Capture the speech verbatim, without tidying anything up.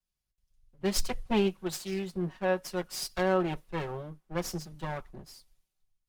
This technique was used in Herzog's earlier film "Lessons of Darkness".